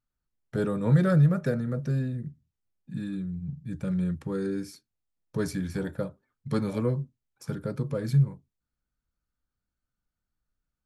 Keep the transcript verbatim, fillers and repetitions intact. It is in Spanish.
Pero no, mira, anímate, anímate y, y, y también puedes, pues ir cerca, pues no solo cerca a tu país, sino